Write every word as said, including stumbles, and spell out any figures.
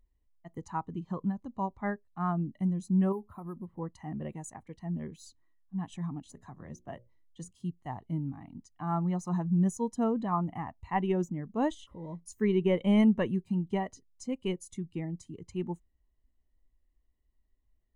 at the top of the Hilton at the ballpark. Um, and there's no cover before ten, but I guess after ten, there's, I'm not sure how much the cover is, but just keep that in mind. Um, we also have Mistletoe down at Patios near Busch. Cool. It's free to get in, but you can get tickets to guarantee a table.